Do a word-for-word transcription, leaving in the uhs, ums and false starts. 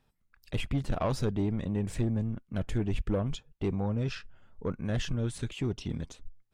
Er spielte außerdem in den Filmen "Natürlich blond", "Dämonisch" und "National Security" mit.